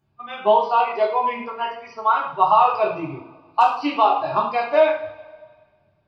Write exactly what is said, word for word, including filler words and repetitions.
में बहुत सारी जगहों में इंटरनेट की सेवाएं बहाल कर दी गई, अच्छी बात है। हम कहते हैं